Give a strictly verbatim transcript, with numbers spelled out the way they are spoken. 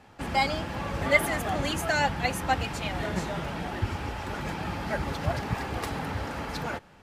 Benny, and this is Police Dog Ice Bucket Challenge.